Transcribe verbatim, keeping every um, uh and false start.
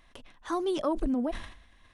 Help me open the window.